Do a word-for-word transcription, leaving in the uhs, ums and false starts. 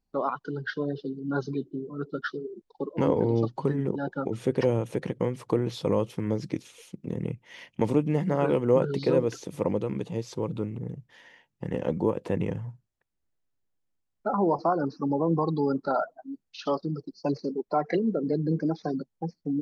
لو قعدت لك شوية في المسجد وقريت لك شوية لا، قرآن كده صفحتين وكل ثلاثة. والفكرة فكرة كمان في كل الصلوات في المسجد في يعني المفروض ان احنا اغلب الوقت كده، بالظبط. بس في رمضان بتحس برضه ان يعني اجواء تانية. لا هو فعلا في رمضان برضو انت يعني الشياطين بتتسلسل وبتاع الكلام ده بجد، انت نفسك بتحس